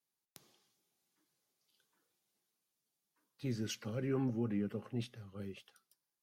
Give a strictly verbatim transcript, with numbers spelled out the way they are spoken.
Dieses Stadium wurde jedoch nicht erreicht.